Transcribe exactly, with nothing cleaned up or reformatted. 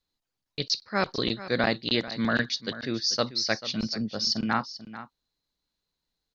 It's probably a good idea to merge the two subsections in the synopsis.